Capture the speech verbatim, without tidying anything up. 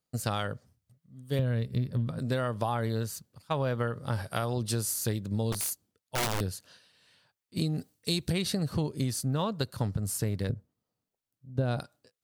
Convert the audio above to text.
are very, there are various. However, I, I will just say the most obvious. In a patient who is not decompensated, the